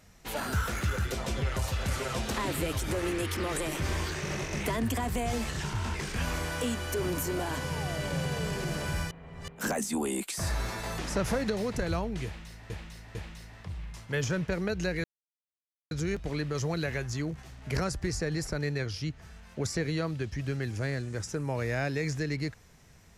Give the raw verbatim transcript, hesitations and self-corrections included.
Avec Dominique Moret, Dan Gravel et Dom Dumas. Radio X. Sa feuille de route est longue, mais je vais me permettre de la réduire pour les besoins de la radio. Grand spécialiste en énergie au Cérium depuis deux mille vingt à l'Université de Montréal, ex-délégué